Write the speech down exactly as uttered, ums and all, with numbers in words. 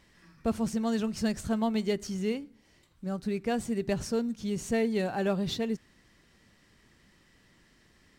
pas forcément des gens qui sont extrêmement médiatisés, mais en tous les cas, c'est des personnes qui essayent à leur échelle